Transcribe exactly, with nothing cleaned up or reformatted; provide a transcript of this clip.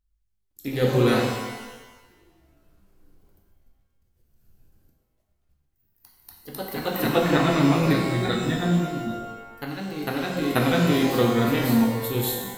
Tiga bulan. Cepat cepat cepat karena memang di programnya kan karena kan di karena kan di karena kan di programnya memang khusus